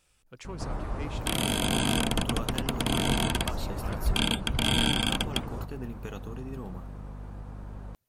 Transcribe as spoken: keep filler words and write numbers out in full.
A choice occupation. Trovatello di bassa estrazione, capo alla corte dell'imperatore di Roma.